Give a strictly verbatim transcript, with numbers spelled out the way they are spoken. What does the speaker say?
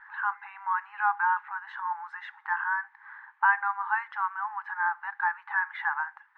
همپیمانی را به افرادش آموزش می‌دهند، برنامه‌های جامع و متنوع قوی‌تر می‌شوند.